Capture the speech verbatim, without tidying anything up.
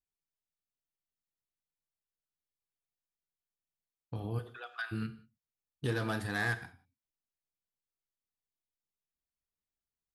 โอ้เยอรมันเยอรมันชนะ